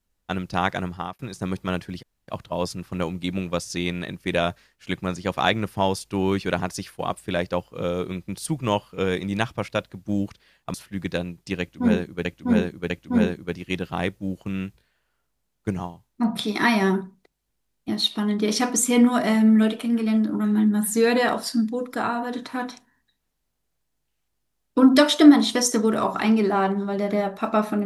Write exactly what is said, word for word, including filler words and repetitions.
an einem Tag an einem Hafen ist, dann möchte man natürlich auch draußen von der Umgebung was sehen. Entweder schlägt man sich auf eigene Faust durch oder hat sich vorab vielleicht auch äh, irgendeinen Zug noch äh, in die Nachbarstadt gebucht, Flüge dann direkt über, hm. über, direkt über, hm. über, direkt über, über die Reederei buchen. Genau. Okay, ah ja. Ja, spannend. Ja, ich habe bisher nur ähm, Leute kennengelernt oder mein Masseur, der auf so einem Boot gearbeitet hat. Und doch stimmt, meine Schwester wurde auch eingeladen, weil der der Papa von